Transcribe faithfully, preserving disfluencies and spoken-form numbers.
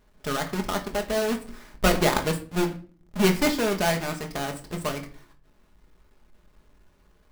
directly talked about those. But yeah, this, the the official diagnostic test is like